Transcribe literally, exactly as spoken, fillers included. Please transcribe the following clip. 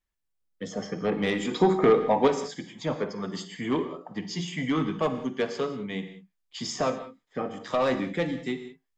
Mais ça, c'est vrai. Mais je trouve que, en vrai, c'est ce que tu dis. En fait, on a des studios, des petits studios de pas beaucoup de personnes, mais qui savent faire du travail de qualité.